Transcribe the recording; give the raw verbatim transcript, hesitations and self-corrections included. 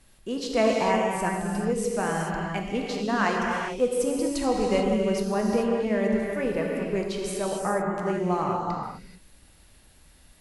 Each day added something to his fund, and each night it seemed to Toby that he was one day nearer the freedom for which he so ardently longed.